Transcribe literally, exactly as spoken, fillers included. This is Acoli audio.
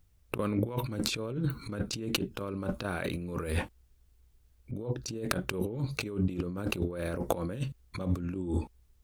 twon gwok macol matye ki tol matar ingute gwok tye ka tuko ki odilo ma kiwero kome ma blue.